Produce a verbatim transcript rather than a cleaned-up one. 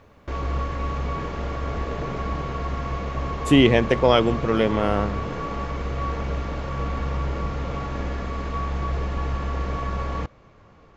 Sí, gente con algún problema.